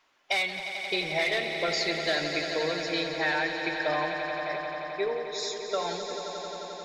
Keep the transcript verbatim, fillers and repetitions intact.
And he hadn't pursued them because he had become accustomed